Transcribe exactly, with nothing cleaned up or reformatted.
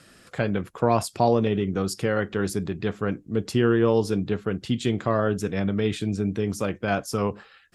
kind of cross-pollinating those characters into different materials and different teaching cards and animations and things like that. So